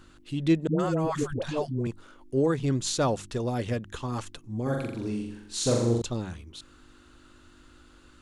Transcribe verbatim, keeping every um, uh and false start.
He did not offer to help me or himself till I had coughed markedly several times.